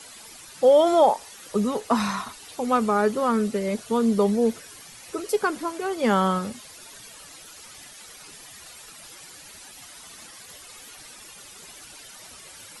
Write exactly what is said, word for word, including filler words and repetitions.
어머, 누, 아, 정말 말도 안 돼. 그건 너무 끔찍한 편견이야.